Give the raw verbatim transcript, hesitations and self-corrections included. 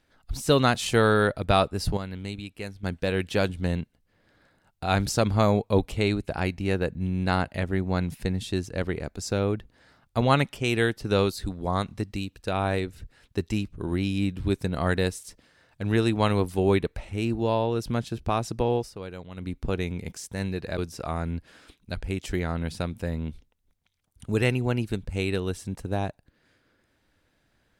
I'm still not sure about this one, and maybe against my better judgment, I'm somehow okay with the idea that not everyone finishes every episode. I want to cater to those who want the deep dive, the deep read with an artist, and really want to avoid a paywall as much as possible, so I don't want to be putting extended episodes on a Patreon or something. Would anyone even pay to listen to that?